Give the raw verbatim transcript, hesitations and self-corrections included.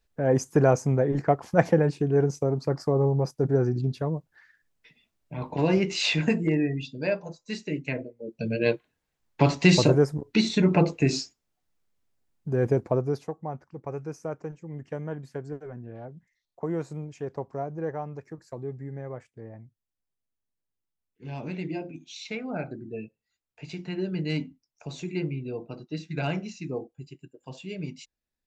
e, istilasında ilk aklına gelen şeylerin sarımsak soğan olması da biraz ilginç ama. Ya kolay yetişiyor diye demiştim. Veya patates de ekerdim muhtemelen. Patates, Patates bir sürü patates. evet, evet, patates çok mantıklı. Patates zaten çok mükemmel bir sebze bence ya. Koyuyorsun şey toprağa direkt anında kök salıyor büyümeye başlıyor yani. Ya öyle bir, ya bir şey vardı bir de. Peçetede mi ne, fasulye miydi o patates, bir de hangisiydi o peçetede, fasulye miydi?